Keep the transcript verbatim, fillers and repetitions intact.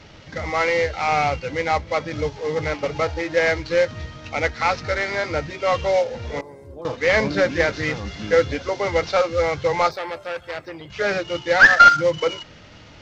કમાણી આ જમીન આપવાથી લોકોને બરબાદ થઈ જાય એમ છે અને ખાસ કરીને નદીનો આખો વેન છે ત્યાંથી જેટલો પણ વરસાદ ચોમાસામાં થાય ત્યાંથી નીકળે છે તો ત્યાં જો બંધ